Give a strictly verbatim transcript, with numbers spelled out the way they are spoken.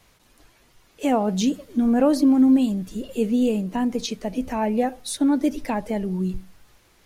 E oggi numerosi monumenti e vie in tante città d'Italia sono dedicate a lui.